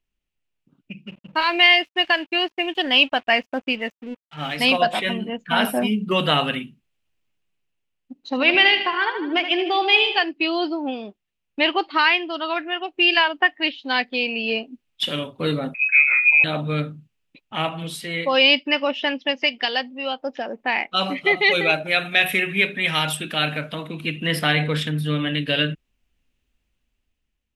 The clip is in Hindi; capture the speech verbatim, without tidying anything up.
हाँ मैं इसमें कंफ्यूज थी, मुझे नहीं पता इसका सीरियसली। हाँ, नहीं इसका पता था ऑप्शन मुझे इसका था आंसर। सी, गोदावरी। अच्छा वही मैंने कहा ना, मैं इन दो में ही कंफ्यूज हूँ। मेरे को था इन दोनों का, बट मेरे को फील आ रहा था कृष्णा के लिए। चलो कोई बात नहीं। अब आप मुझसे। कोई नहीं, इतने क्वेश्चंस में से गलत भी हुआ तो चलता है। अब अब कोई बात नहीं, अब मैं फिर भी अपनी हार स्वीकार करता हूँ, क्योंकि इतने सारे क्वेश्चंस जो है मैंने गलत।